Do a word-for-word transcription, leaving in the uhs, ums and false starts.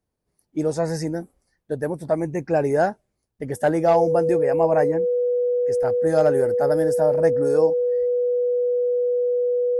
y los asesinan, entonces tenemos totalmente claridad de que está ligado a un bandido que se llama Brian, que está privado de la libertad, también está recluido